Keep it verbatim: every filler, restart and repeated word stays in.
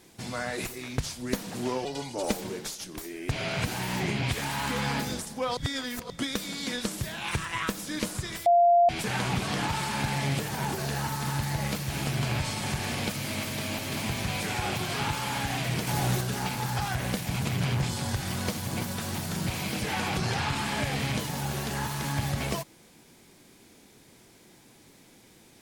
My hatred grow more extreme. Can this world really be as sad as it seems?